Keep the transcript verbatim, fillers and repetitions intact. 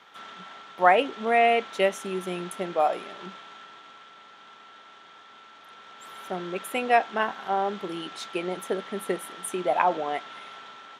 Bright red, just using tin volume. So I'm mixing up my um, bleach, getting it to the consistency that I want.